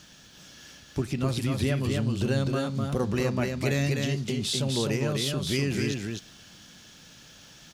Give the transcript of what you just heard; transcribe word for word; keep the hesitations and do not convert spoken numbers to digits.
Porque nós Porque vivemos, vivemos um drama, um, drama, um problema, problema grande, grande em São Lourenço, Lourenço vejo, vejo